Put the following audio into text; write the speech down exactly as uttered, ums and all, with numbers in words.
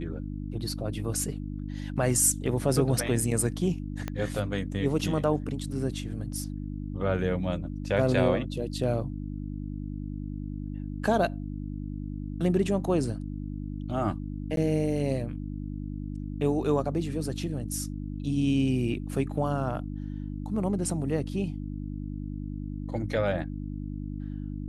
eu discordo de você. Mas eu vou fazer Tudo algumas bem. coisinhas aqui Eu também e tenho eu vou te que. mandar o print dos achievements. Valeu, mano. Tchau, tchau, Valeu, hein? tchau, tchau. Cara, lembrei de uma coisa. Ah, É... Eu, eu acabei de ver os achievements e foi com a... Como é o nome dessa mulher aqui? como que ela é?